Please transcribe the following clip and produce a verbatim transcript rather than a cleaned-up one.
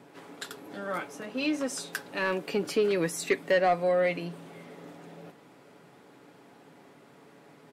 Alright, so here's a um, continuous strip that I've already